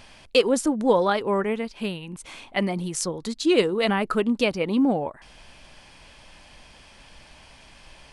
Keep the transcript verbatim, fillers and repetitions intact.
It was the wool I ordered at Haines, and then he sold it you, and I couldn't get any more.